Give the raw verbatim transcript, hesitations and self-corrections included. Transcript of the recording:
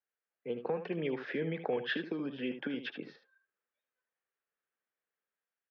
Encontre-me o filme com o título de Twitches